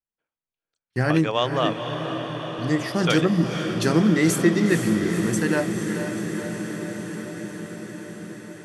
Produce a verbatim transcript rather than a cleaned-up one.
Yani Aga valla ne şu an söyle. canım canımın ne istediğini de bilmiyorum. Mesela